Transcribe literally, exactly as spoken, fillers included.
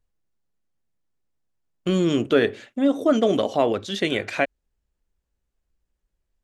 嗯，对，因为混动的话，我之前也开。